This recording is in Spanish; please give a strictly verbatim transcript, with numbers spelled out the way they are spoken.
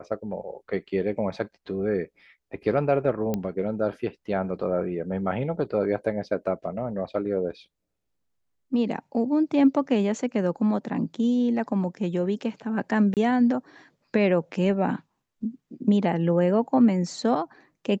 pasa como que quiere con esa actitud de, de quiero andar de rumba, quiero andar fiesteando todavía. Me imagino que todavía está en esa etapa, ¿no? Y no ha salido de eso. Mira, hubo un tiempo que ella se quedó como tranquila, como que yo vi que estaba cambiando, pero qué va. Mira, luego comenzó que